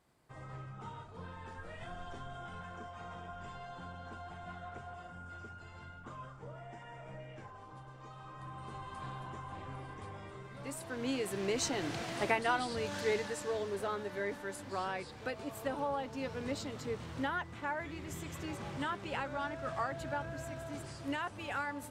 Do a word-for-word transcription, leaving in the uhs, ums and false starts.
This for me is a mission. Like, I not only created this role and was on the very first ride, but it's the whole idea of a mission to not parody the sixties, not be ironic or arch about the sixties, not be arm's